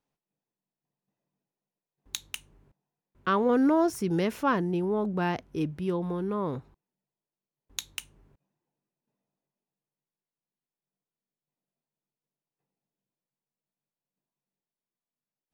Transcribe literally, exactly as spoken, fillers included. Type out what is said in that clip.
Àwọn nọ́ọ̀sì mẹ́fà ni wọ́n gba ẹ̀bí ọmọ náà.